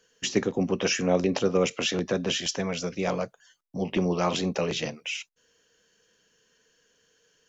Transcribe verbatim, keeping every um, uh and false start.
lingüística computacional dintre de l'especialitat de sistemes de diàleg multimodals intel·ligents.